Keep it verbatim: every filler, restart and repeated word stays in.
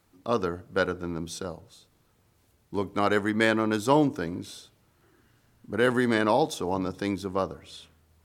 other better than themselves. Look not every man on his own things, but every man also on the things of others.